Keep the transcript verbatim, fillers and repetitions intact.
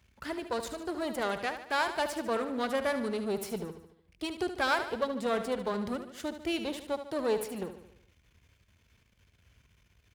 খালি পছন্দ হয়ে যাওয়াটা তার কাছে বরং মজাদার মনে হয়েছিল, কিন্তু তার এবং জর্জের বন্ধন সত্যিই বেশ পোক্ত হয়েছিল।